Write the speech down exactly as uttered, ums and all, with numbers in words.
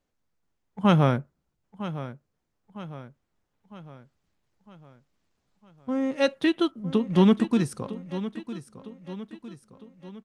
はいはい。はいはい。はいはい。はいはい。はいはい。はいはい。えー、え、っていうと、ど、どの曲ですか？